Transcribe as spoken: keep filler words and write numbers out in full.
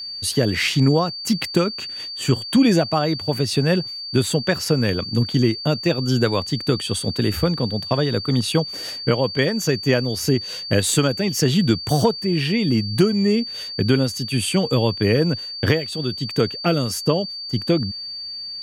social chinois TikTok sur tous les appareils professionnels de son personnel. Donc il est interdit d'avoir TikTok sur son téléphone quand on travaille à la Commission européenne. Ça a été annoncé ce matin. Il s'agit de protéger les données de l'institution européenne. Réaction de TikTok à l'instant. TikTok